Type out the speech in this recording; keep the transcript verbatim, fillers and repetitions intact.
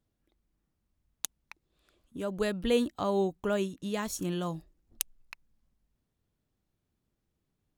Yobuebleng o kloi iya sin lo.